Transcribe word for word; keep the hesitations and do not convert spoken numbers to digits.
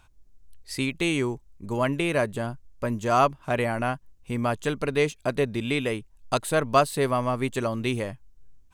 C T U ਗੁਆਂਢੀ ਰਾਜਾਂ ਪੰਜਾਬ, ਹਰਿਆਣਾ, ਹਿਮਾਚਲ ਪ੍ਰਦੇਸ਼ ਅਤੇ ਦਿੱਲੀ ਲਈ ਅਕਸਰ ਬੱਸ ਸੇਵਾਵਾਂ ਵੀ ਚਲਾਉਂਦੀ ਹੈ।